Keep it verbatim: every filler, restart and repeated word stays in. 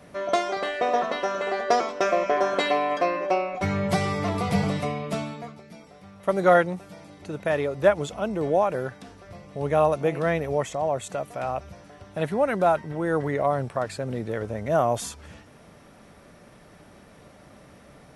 From the garden to the patio, that was underwater. When we got all that big rain, it washed all our stuff out. And if you're wondering about where we are in proximity to everything else,